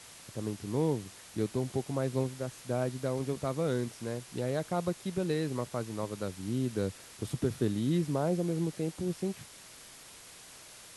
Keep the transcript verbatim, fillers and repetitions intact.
apartamento novo, e eu tô um pouco mais longe da cidade da onde eu tava antes, né? E aí acaba que, beleza, uma fase nova da vida, tô super feliz, mas ao mesmo tempo sente